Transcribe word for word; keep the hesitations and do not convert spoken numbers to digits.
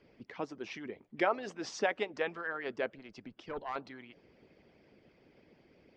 because of the shooting. Gum is the second Denver area deputy to be killed on duty.